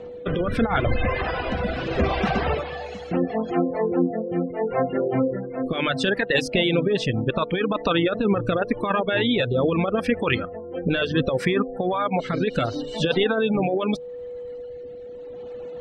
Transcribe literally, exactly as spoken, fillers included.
الدول في العالم. قامت شركة إس كي إنوفيشن بتطوير بطاريات المركبات الكهربائية لأول مرة في كوريا من أجل توفير قوى محركة جديدة للنمو المستقبلي.